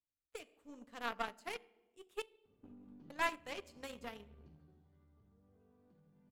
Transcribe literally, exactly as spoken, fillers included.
ते खून खराबा छै, ई खेत लाइत अछि, नहि जाइन।